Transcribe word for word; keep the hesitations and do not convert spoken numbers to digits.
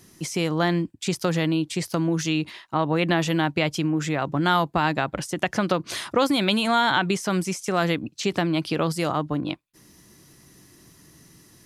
si len čisto ženy, čisto muži, alebo jedna žena, piati muži, alebo naopak. A proste tak som to rôzne menila, aby som zistila, že či je tam nejaký rozdiel alebo nie.